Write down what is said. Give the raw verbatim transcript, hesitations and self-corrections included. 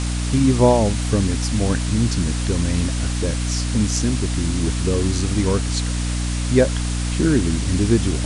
He evolved from its more intimate domain effects in sympathy with those of the orchestra, yet purely individual.